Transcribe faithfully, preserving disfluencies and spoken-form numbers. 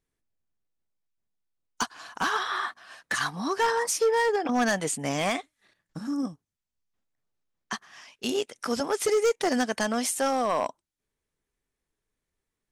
あ、ああ、鴨川シーワールドの方なんですね。うん。あ、いい、子供連れてったらなんか楽しそう。